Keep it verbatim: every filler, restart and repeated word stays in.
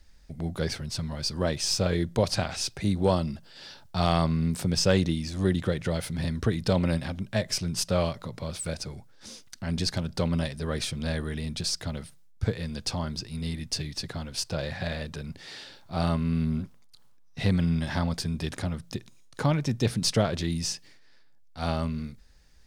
we'll go through and summarise the race. So Bottas, P one um, for Mercedes, really great drive from him, pretty dominant, had an excellent start, got past Vettel, and just kind of dominated the race from there, really, and just kind of put in the times that he needed to to kind of stay ahead. And um, him and Hamilton did kind of did, kind of did different strategies. Um,